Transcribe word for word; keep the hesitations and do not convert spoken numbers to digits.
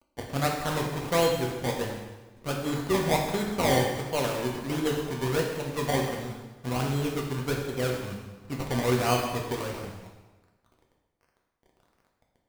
when I've come to solve this problem, but we still have two solves to follow which lead us to the rest of the Vulcan and our years of investigation is from old out speculation.